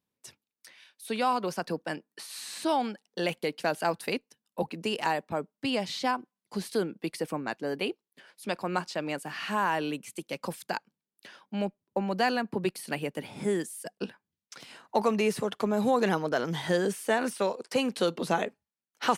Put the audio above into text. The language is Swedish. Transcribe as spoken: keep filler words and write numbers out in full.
Så jag har då satt ihop en sån läcker kvällsoutfit. Och det är ett par beigea kostymbyxor från Mad Lady. Som jag kommer matcha med en så härlig stickad kofta. Och, mo- och modellen på byxorna heter Hazel. Och om det är svårt att komma ihåg den här modellen Hazel, så tänk typ på så här